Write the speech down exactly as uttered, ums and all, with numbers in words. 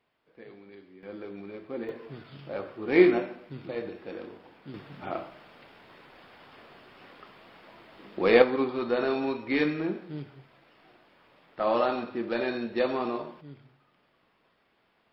tey mu ne bii ëllëg mu ne fële waaye fu rëy nag lay dëkkale ko waaw wa yabrusu dana mu génn tawlan ci beneen jamono